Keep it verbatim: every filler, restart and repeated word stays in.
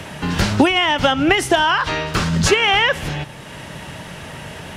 We have uh, Mister Jeff